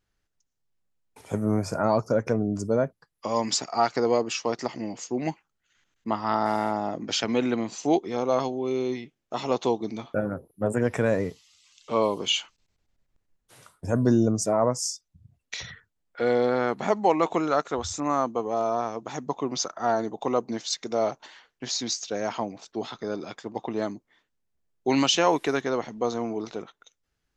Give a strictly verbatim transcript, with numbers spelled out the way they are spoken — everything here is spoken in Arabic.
تحب المسقعة أكتر أكلة بالنسبة لك؟ اه، مسقعة كده بقى بشوية لحمة مفرومة مع بشاميل من فوق، يا لهوي احلى طاجن ده. لا مزاجك رايق. اه يا باشا. بتحب المسقعة بس؟ أه بحب والله كل الاكل، بس انا ببقى بحب اكل مسقعة، يعني باكلها بنفسي كده، نفسي مستريحة ومفتوحة كده، الاكل باكل ياما. والمشاوي كده كده بحبها زي ما قلت لك.